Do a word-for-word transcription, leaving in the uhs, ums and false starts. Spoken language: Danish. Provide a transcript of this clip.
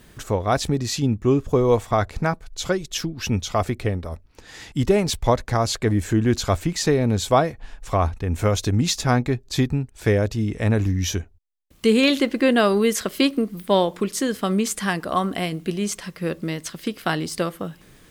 for retsmedicin blodprøver fra knap tre tusind trafikanter. I dagens podcast skal vi følge trafiksagernes vej fra den første mistanke til den færdige analyse. Det hele det begynder ude i trafikken, hvor politiet får mistanke om, at en bilist har kørt med trafikfarlige stoffer.